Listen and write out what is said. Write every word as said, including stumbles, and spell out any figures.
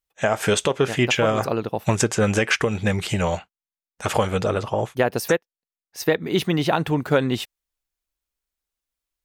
Ja, fürs Doppelfeature ja, da freuen wir uns alle drauf. Und sitze dann sechs Stunden im Kino. Da freuen wir uns alle drauf. Ja, das wird das werd ich mir nicht antun können. Ich